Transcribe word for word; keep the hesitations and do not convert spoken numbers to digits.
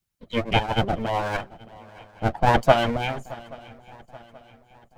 You can get a little bit more uh, quiet time there.